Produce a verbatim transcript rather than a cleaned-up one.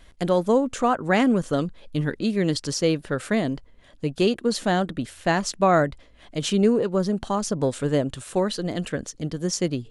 and although Trot ran with them in her eagerness to save her friend, the gate was found to be fast barred, and she knew it was impossible for them to force an entrance into the city.